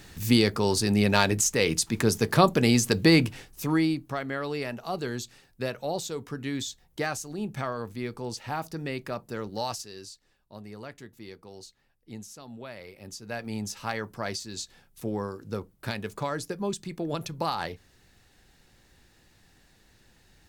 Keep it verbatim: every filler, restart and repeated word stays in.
vehicles in the United States because the companies, the big three primarily and others that also produce gasoline-powered vehicles have to make up their losses on the electric vehicles in some way. And so that means higher prices for the kind of cars that most people want to buy.